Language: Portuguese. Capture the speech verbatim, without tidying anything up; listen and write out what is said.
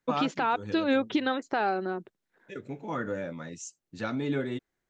O que está apto e o que não está, né? Eu concordo, é, mas já melhorei